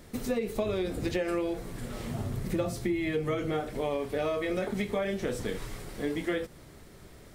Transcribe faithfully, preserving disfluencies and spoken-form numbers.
If they follow the general philosophy and roadmap of L L V M, that could be quite interesting. It'd be great.